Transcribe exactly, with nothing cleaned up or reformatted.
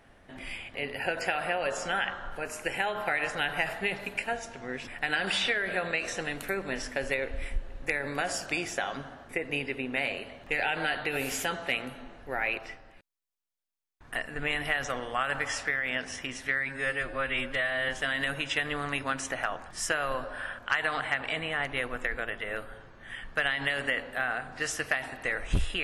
At Hotel Hell, it's not. What's the hell part is not having any customers. And I'm sure he'll make some improvements, because there, there must be some that need to be made. There, I'm not doing something right. Uh, the man has a lot of experience. He's very good at what he does, and I know he genuinely wants to help. So I don't have any idea what they're going to do, but I know that uh, just the fact that they're here